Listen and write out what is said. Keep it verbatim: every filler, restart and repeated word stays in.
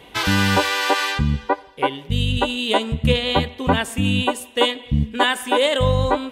El día en que tú naciste, nacieron